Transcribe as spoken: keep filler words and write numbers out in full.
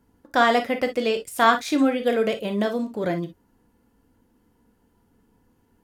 കാലഘട്ടത്തിലെ സാക്ഷിമൊഴികളുടെ എണ്ണവും കുറഞ്ഞു.